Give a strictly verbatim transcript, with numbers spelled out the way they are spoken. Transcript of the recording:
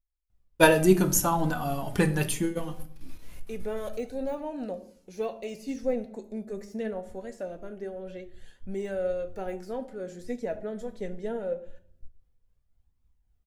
balader comme ça en, en pleine nature? Eh ben, étonnamment, non. Genre, et si je vois une, co- une coccinelle en forêt, ça va pas me déranger. Mais euh, par exemple, je sais qu'il y a plein de gens qui aiment bien euh,